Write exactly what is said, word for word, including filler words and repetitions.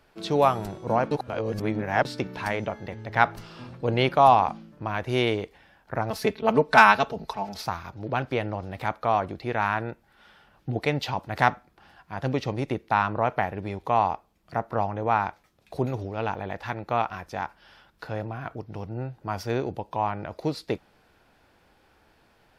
ช่วงร้อยปุ๊บกับเอิญวีวีแรปสติกไทย ดอท เน็ต นะครับวันนี้ก็มาที่รังสิตลำลูกกาครับผมคลองสามหมู่บ้านเปียนนท์นะครับก็อยู่ที่ร้านมูเก้นช็อปนะครับท่านผู้ชมที่ติดตามหนึ่งร้อยแปดรีวิวก็รับรองได้ว่าคุ้นหูแล้วล่ะหลายๆท่านก็อาจจะเคยมาอุดหนุนมาซื้ออุปกรณ์อะคูสติก